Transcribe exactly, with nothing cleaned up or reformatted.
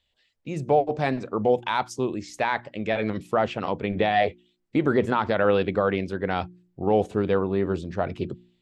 These bullpens are both absolutely stacked, and getting them fresh on opening day. If Bieber gets knocked out early, the Guardians are going to roll through their relievers and try to keep it